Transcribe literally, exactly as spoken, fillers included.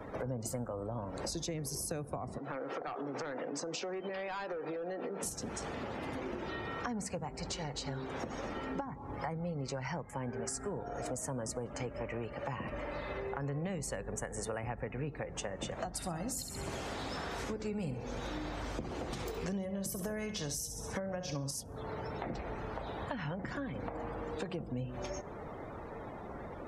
remained single long. Sir James is so far from having forgotten the Vernons. I'm sure he'd marry either of you in an instant. I must go back to Churchill. But I may need your help finding a school if Miss Summers were to take Frederica back. Under no circumstances will I have Frederica at Churchill. That's wise. What do you mean? The nearness of their ages, her and Reginald's. Oh, how unkind. Forgive me.